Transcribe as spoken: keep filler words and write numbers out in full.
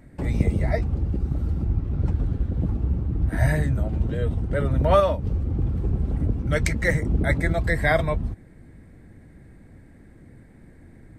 Ay, ay, ay. Ay, no, hombre. Pero ni modo. No hay que, que, hay que no quejarnos.